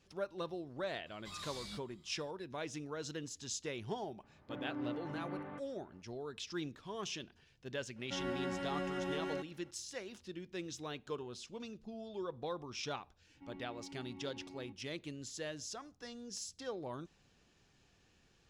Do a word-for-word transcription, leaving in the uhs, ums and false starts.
threat level red on its color-coded chart, advising residents to stay home, but that level now at orange or extreme caution. The designation means doctors now believe it's safe to do things like go to a swimming pool or a barber shop. But Dallas County Judge Clay Jenkins says some things still aren't.